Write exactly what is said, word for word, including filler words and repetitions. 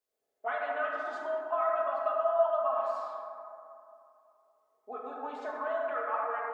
Right? And not just a small part of us, but all of us. We, we, we surrender our